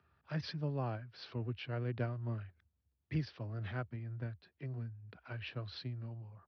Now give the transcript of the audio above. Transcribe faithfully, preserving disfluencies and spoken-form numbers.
I see the lives for which I lay down mine, peaceful and happy in that England I shall see no more.